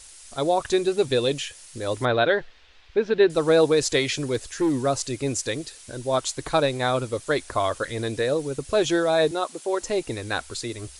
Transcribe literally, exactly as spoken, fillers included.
I walked into the village, mailed my letter, visited the railway station with true rustic instinct, and watched the cutting out of a freight car for Annandale with a pleasure I had not before taken in that proceeding.